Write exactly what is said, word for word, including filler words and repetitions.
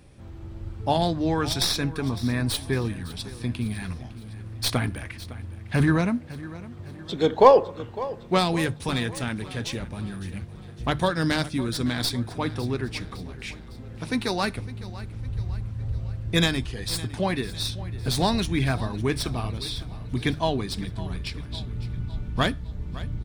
All war is a symptom of man's failure as a thinking animal. Steinbeck. Have you read him? It's a good quote. Well, we have plenty of time to catch you up on your reading. My partner Matthew is amassing quite the literature collection. I think you'll like him. In any case, the point is, as long as we have our wits about us, we can always make the right choice. Right?